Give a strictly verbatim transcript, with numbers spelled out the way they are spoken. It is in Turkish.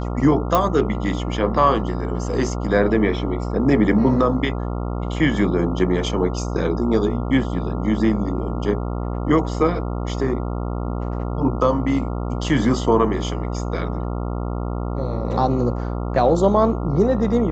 Yok, daha da bir geçmiş abi. Daha önceleri mesela eskilerde mi yaşamak isterdin? Ne bileyim, bundan bir iki yüz yıl önce mi yaşamak isterdin ya da yüz yıl önce, yüz elli yıl önce? Yoksa işte bundan bir iki yüz yıl sonra mı yaşamak isterdin? Hmm, anladım. Ya o zaman yine dediğim gibi